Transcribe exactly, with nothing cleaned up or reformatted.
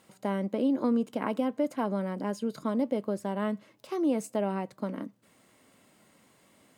گفتند به این امید که اگر بتوانند از رودخانه بگذرند کمی استراحت کنند.